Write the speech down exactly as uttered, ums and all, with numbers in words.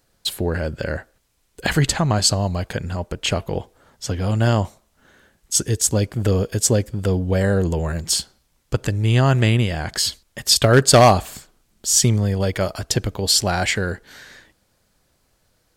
forehead there. Every time I saw him, I couldn't help but chuckle. It's like, oh no, it's it's like the it's like the Were Lawrence, but the Neon Maniacs. It starts off seemingly like a, a typical slasher.